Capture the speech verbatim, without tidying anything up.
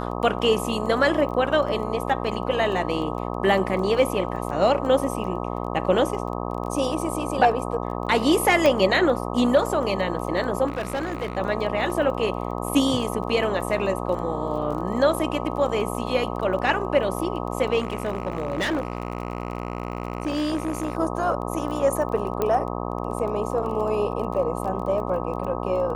porque si no mal recuerdo, en esta película, la de Blancanieves y el Cazador, no sé si la conoces. Sí, sí, sí, sí, la he visto. Allí salen enanos, y no son enanos, enanos, son personas de tamaño real, solo que sí supieron hacerles como, no sé qué tipo de C G I colocaron, pero sí se ven que son como enanos. Sí, sí, sí, justo sí vi esa película y se me hizo muy interesante porque creo que